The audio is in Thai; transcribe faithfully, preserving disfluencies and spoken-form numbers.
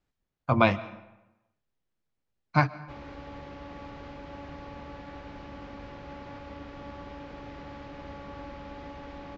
ทำไมฮะ